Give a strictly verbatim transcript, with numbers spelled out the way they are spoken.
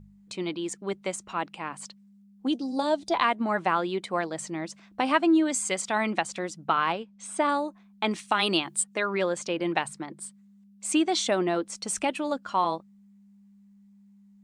opportunities with this podcast. We'd love to add more value to our listeners by having you assist our investors buy, sell, and finance their real estate investments. See the show notes to schedule a call